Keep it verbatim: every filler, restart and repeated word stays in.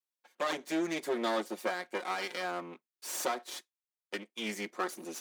But I do need to acknowledge the fact that I am such an easy person to